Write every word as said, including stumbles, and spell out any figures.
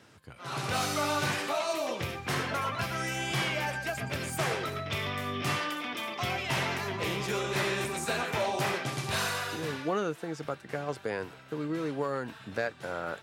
Okay. One of the things about the Giles Band that we really weren't that uh,